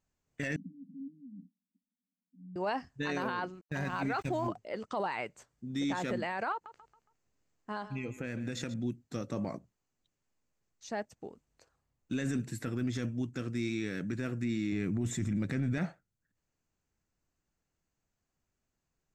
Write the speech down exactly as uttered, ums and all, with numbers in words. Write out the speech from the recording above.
ايوه انا هعرفه القواعد بتاعت شب... الاعراب. ها ايوه فاهم، ده شبوت طبعا. شات بوت. لازم تستخدمي شبوت، تاخدي بتاخدي بصي في المكان ده